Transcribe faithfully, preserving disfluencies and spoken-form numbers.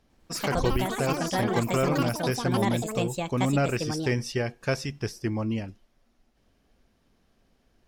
Los jacobitas se encontraron hasta ese momento con una resistencia casi testimonial.